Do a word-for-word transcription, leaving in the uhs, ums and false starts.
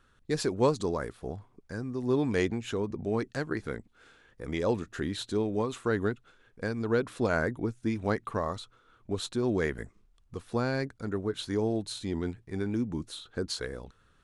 Yes, it was delightful, and the little maiden showed the boy everything, and the elder tree still was fragrant, and the red flag with the white cross was still waving, the flag under which the old seamen in the new booths had sailed.